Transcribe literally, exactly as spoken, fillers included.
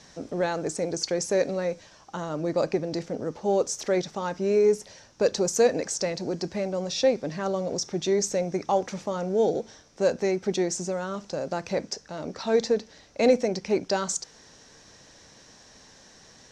Around this industry, certainly um, we got given different reports, three to five years, but to a certain extent it would depend on the sheep and how long it was producing the ultrafine wool that the producers are after. They're kept um, coated, anything to keep dust.